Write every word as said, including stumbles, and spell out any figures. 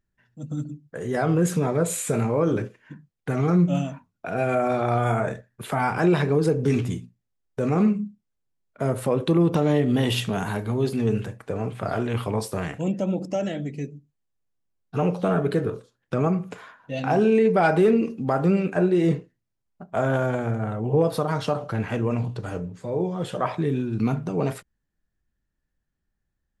يا عم اسمع بس انا هقول لك. تمام. اه. آه فقال لي هجوزك بنتي. تمام. آه فقلت له تمام ماشي، ما هجوزني بنتك. تمام، فقال لي خلاص تمام. وانت مقتنع بكده؟ انا مقتنع بكده. تمام. قال يعني. لي بعدين بعدين قال لي ايه. آه وهو بصراحة شرحه كان حلو، انا كنت بحبه، فهو شرح لي المادة وانا